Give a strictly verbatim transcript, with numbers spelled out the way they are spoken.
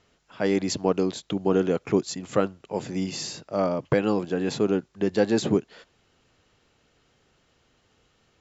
hire these models to model their clothes in front of this uh panel of judges so the the judges would